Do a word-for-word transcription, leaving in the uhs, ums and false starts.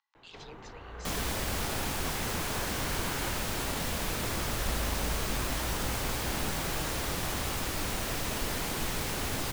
If you please.